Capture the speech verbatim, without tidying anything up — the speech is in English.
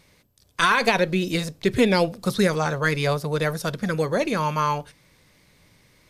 I got to be, is depending on, because we have a lot of radios or whatever, so depending on what radio I'm on,